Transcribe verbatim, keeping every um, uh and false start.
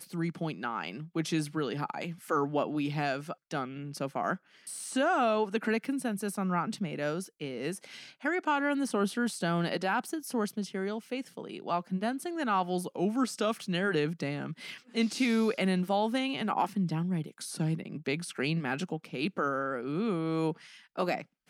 three point nine, which is really high for what we have done so far. So the critic consensus on Rotten Tomatoes is Harry Potter and the Sorcerer's Stone adapts its source material faithfully while condensing the novel's overstuffed narrative, damn, into an involving and often downright exciting big screen magical caper. Ooh. Okay.